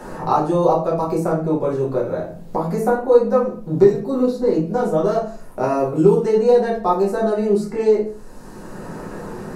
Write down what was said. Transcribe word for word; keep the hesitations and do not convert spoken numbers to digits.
आज जो आपका पाकिस्तान के ऊपर जो कर रहा है, पाकिस्तान को एकदम बिल्कुल उसने इतना ज्यादा लोन दे दिया दैट पाकिस्तान अभी उसके